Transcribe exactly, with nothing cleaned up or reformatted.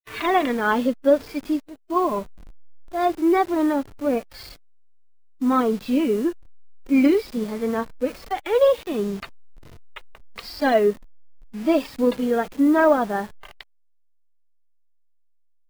Helen and I have built cities before. There's never enough bricks. Mind you, Lucy has enough bricks for anything. So, this will be like no other.